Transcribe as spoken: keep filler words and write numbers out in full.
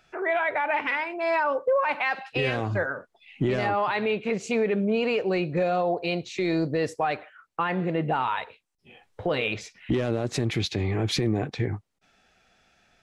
I got a hangnail. Do I have cancer? Yeah. Yeah. You know, I mean, because she would immediately go into this, like, I'm going to die place. Yeah, that's interesting. I've seen that too.